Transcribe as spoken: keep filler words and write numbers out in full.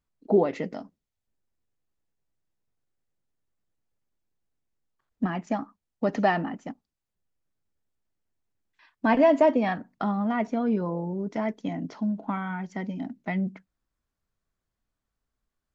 裹着的。麻酱，我特别爱麻酱。麻酱加点嗯辣椒油，加点葱花，加点反正